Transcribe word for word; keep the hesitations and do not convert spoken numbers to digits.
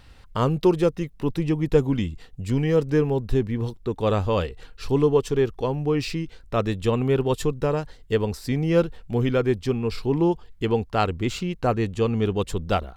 আন্তর্জাতিক প্রতিযোগিতাগুলি জুনিয়রদের মধ্যে বিভক্ত করা হয় ষোল বছরের কম বয়সী তাদের জন্মের বছর দ্বারা এবং সিনিয়র মহিলাদের জন্য ষোল এবং তার বেশি তাদের জন্মের বছর দ্বারা।